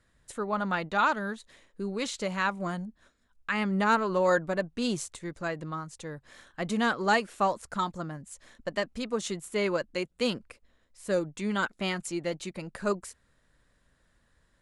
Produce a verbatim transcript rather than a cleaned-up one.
For one of my daughters, who wish to have one. I am not a lord, but a beast, replied the monster. I do not like false compliments, but that people should say what they think. So do not fancy that you can coax